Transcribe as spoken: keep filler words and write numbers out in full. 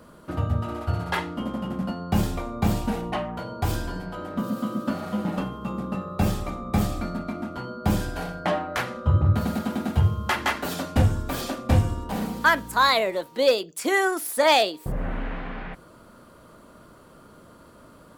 I'm tired of being too safe.